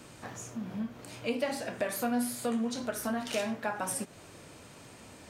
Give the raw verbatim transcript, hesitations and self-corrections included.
Uh-huh. Estas personas son muchas personas que han capacitado